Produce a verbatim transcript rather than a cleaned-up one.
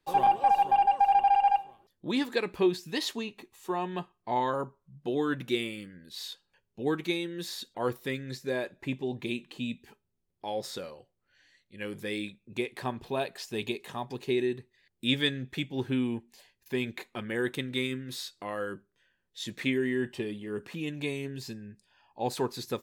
We have got a post this week from our board games. Board games are things that people gatekeep also. You know, they get complex, they get complicated. Even people who think American games are superior to European games and all sorts of stuff